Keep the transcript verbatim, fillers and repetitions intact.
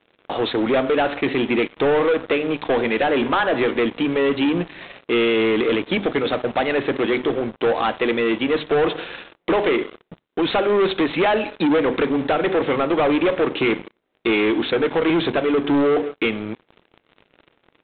José Julián Velázquez, el director técnico general, el manager del Team Medellín, eh, el, el equipo que nos acompaña en este proyecto junto a Telemedellín Sports. Profe, un saludo especial y bueno, preguntarle por Fernando Gaviria porque eh, usted me corrige, usted también lo tuvo en